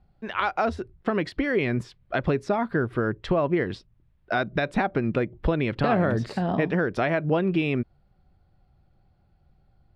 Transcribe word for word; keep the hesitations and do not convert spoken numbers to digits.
I, I was, from experience, I played soccer for twelve years. Uh, that's happened like plenty of times. That hurts. Oh. It hurts. I had one game